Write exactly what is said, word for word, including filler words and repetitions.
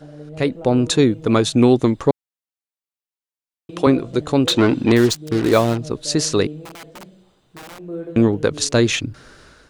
Cape Bon too, the most northern point of the continent nearest to the islands of Sicily. General devastation.